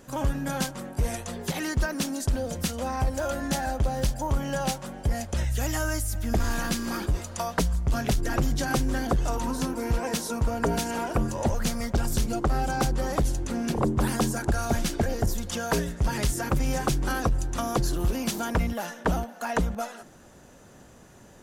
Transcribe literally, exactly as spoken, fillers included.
Conda, yeah. Tell you turning me slow to alone now by pull up, yeah. You'll always be my rama, oh, call it Dalijana. I wasn't very so gonna, oh, give me chance to your paradise. Mm, dance a kawaii, race with joy, my Safia, uh, uh, sweet vanilla, love caliber.